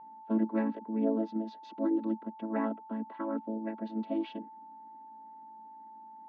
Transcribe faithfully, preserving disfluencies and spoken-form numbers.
Photographic realism is splendidly put to rout by powerful representation.